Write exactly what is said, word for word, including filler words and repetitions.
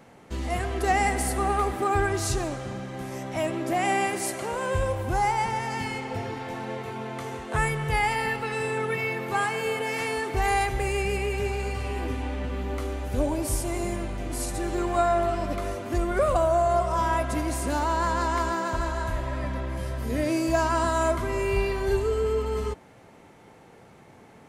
And dance for worship, and dance for faith. I never invited them in, though it seems to the world they were all I desired. They are